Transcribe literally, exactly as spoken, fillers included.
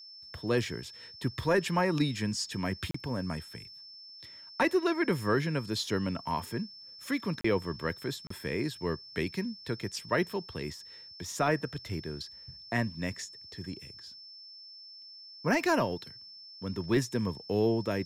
pleasures, to pledge my allegiance to my people and my faith. I delivered a version of the sermon often, frequently over breakfast buffets where bacon took its rightful place beside the potatoes and next to the eggs. When I got older, when the wisdom of old